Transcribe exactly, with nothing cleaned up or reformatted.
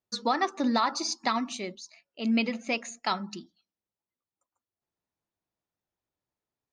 One of the largest townships in Middlesex County.